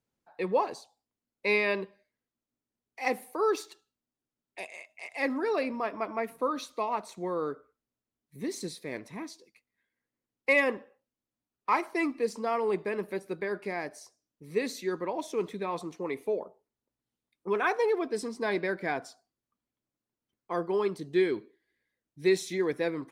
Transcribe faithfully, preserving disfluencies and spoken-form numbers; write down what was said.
It was. And at first, and really my, my, my first thoughts were, this is fantastic. And I think this not only benefits the Bearcats this year, but also in two thousand twenty-four. When I think of what the Cincinnati Bearcats are going to do this year with Evan